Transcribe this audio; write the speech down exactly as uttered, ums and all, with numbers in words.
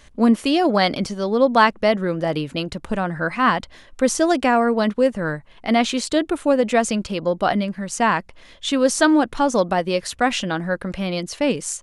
When Thea went into the little black bedroom that evening to put on her hat, Priscilla Gower went with her, and as she stood before the dressing table buttoning her sack, she was somewhat puzzled by the expression on her companion's face.